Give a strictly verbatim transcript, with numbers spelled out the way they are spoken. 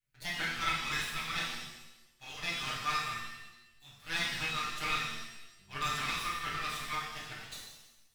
ଚିତ୍ରକର ପରିଶ୍ରମରେ ପୌଡ଼ି ଘଟବାଦ ଉତ୍ତରାଖଣ୍ଡ ଅଞ୍ଚଳରେ ବଡ଼ ଜଳ ସଂକଟର ସମାପ୍ତି ଘଟିଛି।